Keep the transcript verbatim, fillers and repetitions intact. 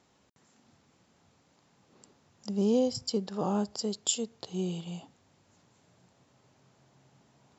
двести двадцать четыре